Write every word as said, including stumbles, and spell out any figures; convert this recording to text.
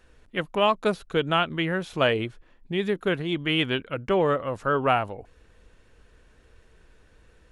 If Glaucus could not be her slave, neither could he be the adorer of her rival.